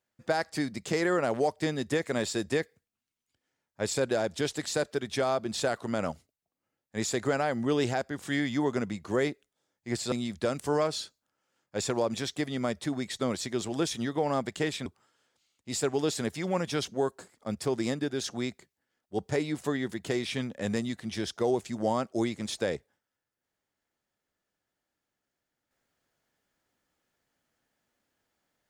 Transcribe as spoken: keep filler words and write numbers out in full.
back to Decatur, and I walked in to Dick, and I said, Dick, I said, I've just accepted a job in Sacramento. And he said, Grant, I'm really happy for you. You are going to be great. He goes, something you've done for us? I said, well, I'm just giving you my two weeks notice. He goes, well, listen, you're going on vacation. He said, well, listen, if you want to just work until the end of this week, we'll pay you for your vacation, and then you can just go if you want, or you can stay.